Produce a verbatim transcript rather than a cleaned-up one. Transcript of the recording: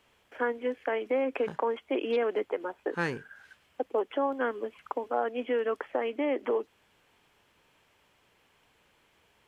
さんじゅっさいで結婚して家を出てます、はい、あと長男息子がにじゅうろくさいで同